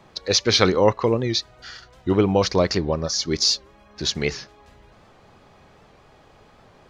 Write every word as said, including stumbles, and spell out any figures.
especially orc colonies, you will most likely wanna switch to smith.